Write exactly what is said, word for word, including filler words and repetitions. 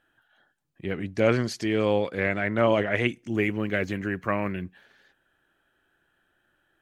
Yeah, he doesn't steal, and I know like I hate labeling guys injury prone, and